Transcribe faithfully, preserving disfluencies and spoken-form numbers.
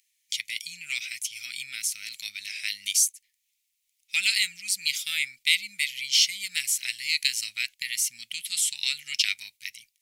که به این راحتی ها این مسائل قابل حل نیست. حالا امروز میخوایم بریم به ریشه مسئله قضاوت برسیم و دو تا سوال رو جواب بدیم.